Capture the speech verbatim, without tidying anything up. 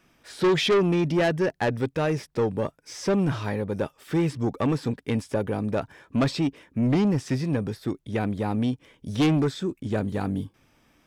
Social ꯃꯤꯗꯤꯌꯥꯗ advertise ꯇꯧꯕ, ꯁꯝꯅ ꯍꯥꯏꯔꯕꯗ ꯐꯦꯁꯕꯨꯛ ꯑꯃꯁꯨꯡ ꯏꯟꯁꯇꯥꯒ꯭ꯔꯥꯝꯗ ꯃꯁꯤ ꯃꯤꯅ ꯁꯤꯖꯤꯟꯅꯕꯁꯨ ꯌꯥꯝ ꯌꯥꯝꯃꯤ, ꯌꯦꯡꯕꯁꯨ ꯌꯥꯝ ꯌꯥꯝꯃꯤ꯫